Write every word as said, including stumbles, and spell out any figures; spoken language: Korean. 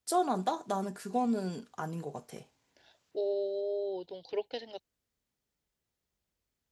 발전한다? 나는 그거는 아닌 것 같아. 오, 넌 그렇게 생각,